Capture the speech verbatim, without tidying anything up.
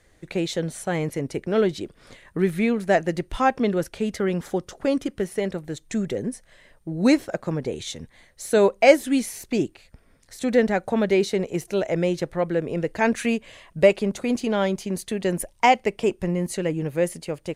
Education, Science and Technology revealed that the department was catering for twenty percent of the students with accommodation. So as we speak, student accommodation is still a major problem in the country. Back in twenty nineteen, students at the Cape Peninsula University of Technology